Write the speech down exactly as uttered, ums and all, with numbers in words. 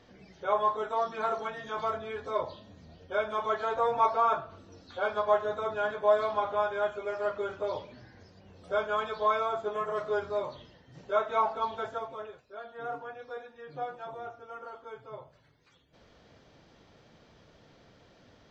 या मां करता मेहरबानी नबर नीरतो या न बचाता मकान या न बचाता म्यान बायो मकान या सिलेंडर करतो या म्यान बायो सिलेंडर करतो या क्या कम गसो तो या मेहरबानी करी नीरतो नबर सिलेंडर करतो